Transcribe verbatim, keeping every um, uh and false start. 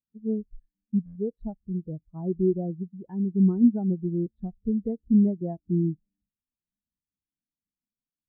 Die Bewirtschaftung der Freibäder sowie eine gemeinsame Bewirtschaftung der Kindergärten.